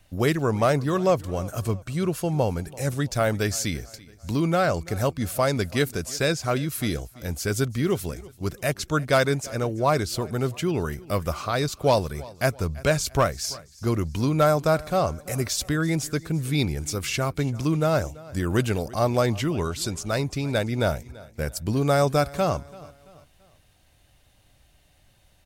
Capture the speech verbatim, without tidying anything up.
Way to remind your loved one of a beautiful moment every time they see it. Blue Nile can help you find the gift that says how you feel and says it beautifully, with expert guidance and a wide assortment of jewelry of the highest quality at the best price. Go to Blue Nile dot com and experience the convenience of shopping Blue Nile, the original online jeweler since nineteen ninety-nine. That's Blue Nile dot com.